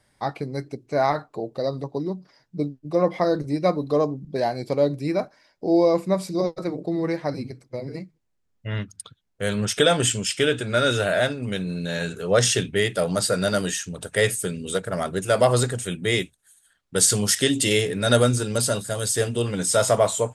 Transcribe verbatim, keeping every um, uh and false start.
معاك النت بتاعك والكلام ده كله، بتجرب حاجة جديدة، بتجرب يعني طريقة جديدة، وفي نفس الوقت بتكون مريحة ليك. انت فاهمني؟ مم. المشكلة مش مشكلة إن أنا زهقان من آه، وش البيت، أو مثلا إن أنا مش متكيف في المذاكرة مع البيت. لا، بعرف أذاكر في البيت. بس مشكلتي إيه؟ إن أنا بنزل مثلا الخمس أيام دول من الساعة سبعة الصبح